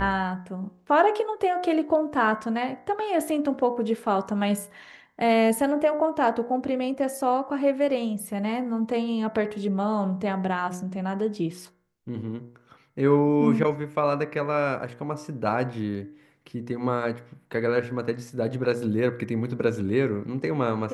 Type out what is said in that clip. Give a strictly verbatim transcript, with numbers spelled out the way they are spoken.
Exato. Fora que não tem aquele contato, né? Também eu sinto um pouco de falta, mas é, você não tem o contato. O cumprimento é só com a reverência, né? Não tem aperto de mão, não tem abraço, não tem nada disso. Uhum. Eu já Hum. ouvi falar daquela, acho que é uma cidade que tem uma, tipo, que a galera chama até de cidade brasileira, porque tem muito brasileiro. Não tem uma, uma